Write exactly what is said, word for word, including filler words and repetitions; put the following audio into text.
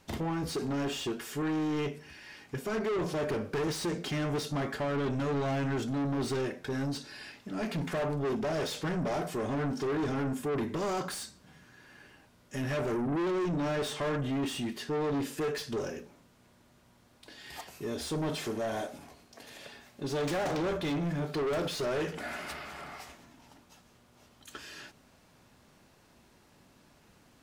points, it knifes it free. If I go with like a basic canvas micarta, no liners, no mosaic pins, you know, I can probably buy a Springbok for one thirty, one forty bucks and have a really nice hard use utility fixed blade. Yeah, so much for that. As I got looking at the website,